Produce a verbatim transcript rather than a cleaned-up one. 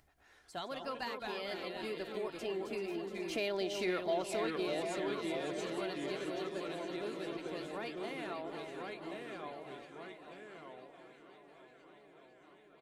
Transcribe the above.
So I'm going to go back in and do the fourteen two channeling shear also again. So we're just going to give it a little bit more movement because right now, right now,